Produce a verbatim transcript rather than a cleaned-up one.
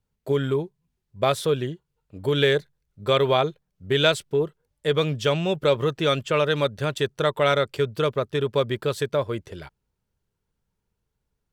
କୁଲୁ, ବାସୋଲୀ, ଗୁଲେର, ଗରୱାଲ, ବିଲାସପୁର ଏବଂ ଜମ୍ମୁ ପ୍ରଭୃତି ଅଞ୍ଚଳରେ ମଧ୍ୟ ଚିତ୍ରକଳାର କ୍ଷୁଦ୍ର ପ୍ରତିରୂପ ବିକଶିତ ହୋଇଥିଲା ।